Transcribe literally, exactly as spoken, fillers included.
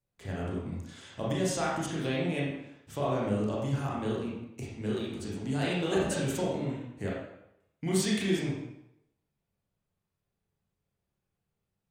Kender du dem? Og vi har sagt, at du skal ringe ind for at være med, og vi har med en, med en på telefonen. Vi har en med på telefonen her. Musikquizzen.